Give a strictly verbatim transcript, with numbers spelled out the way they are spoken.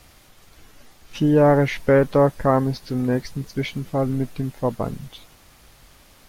Vier Jahre später kam es zum nächsten Zwischenfall mit dem Verband.